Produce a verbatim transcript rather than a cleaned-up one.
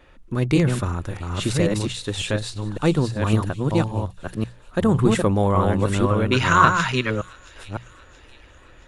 My dear father, she said, much distressed, I don't mind that, would you? I don't wish for more armor than I already have.